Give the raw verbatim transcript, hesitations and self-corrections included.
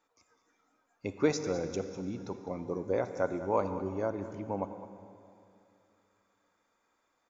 E questo era già pulito quando Roberta arrivò a ingoiare il primo mattone.